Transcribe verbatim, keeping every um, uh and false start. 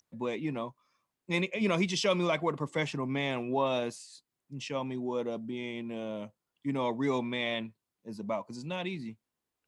But, you know, and, you know, he just showed me like what a professional man was and showed me what uh, being, uh, you know, a real man is about. Because it's not easy.